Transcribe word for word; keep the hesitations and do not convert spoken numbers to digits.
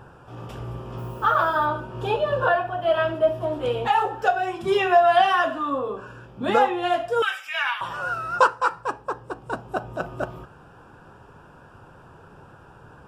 Ah, quem agora poderá me defender? É o tamanquinho, meu barato! Vem, é tu!